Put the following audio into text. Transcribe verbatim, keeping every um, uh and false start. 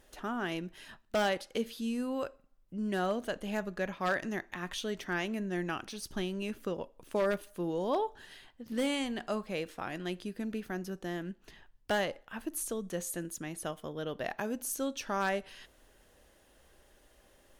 time. But if you know that they have a good heart and they're actually trying and they're not just playing you for, for a fool, then okay, fine. Like, you can be friends with them, but I would still distance myself a little bit. I would still try